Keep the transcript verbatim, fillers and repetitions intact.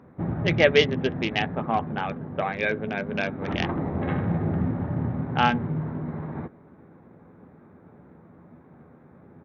Okay, we've just been there for half an hour just dying over and over and over again. And